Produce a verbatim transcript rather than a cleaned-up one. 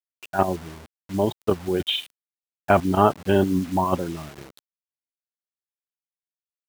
houses, most of which have not been modernized.